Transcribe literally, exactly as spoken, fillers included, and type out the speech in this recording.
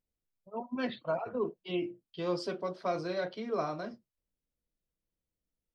É um mestrado que, que você pode fazer aqui e lá, né?